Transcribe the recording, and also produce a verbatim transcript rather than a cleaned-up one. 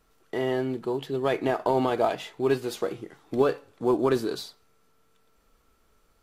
and go to the right. Now, oh my gosh, what is this right here? What what what is this?